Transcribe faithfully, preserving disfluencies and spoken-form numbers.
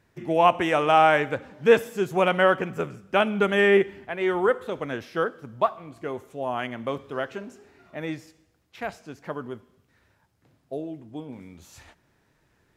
Guapi alive. This is what Americans have done to me. And he rips open his shirt. The buttons go flying in both directions. And his chest is covered with old wounds.